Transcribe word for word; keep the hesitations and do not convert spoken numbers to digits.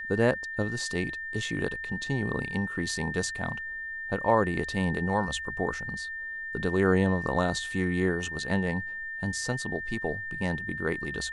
The debt of the state, issued at a continually increasing discount, had already attained enormous proportions. The delirium of the last few years was ending, and sensible people began to be greatly discouraged.